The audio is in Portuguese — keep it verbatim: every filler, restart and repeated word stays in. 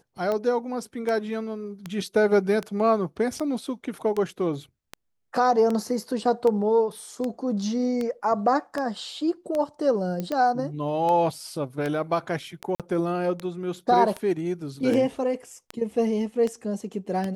Aí eu dei algumas pingadinhas no- de stevia dentro, mano. Pensa no suco que ficou gostoso. Cara, eu não sei se tu já tomou suco de abacaxi com hortelã. Já, né? Nossa, velho, abacaxi com hortelã é um dos meus Cara, preferidos, que velho. refrex... que fe- refrescância que traz, né?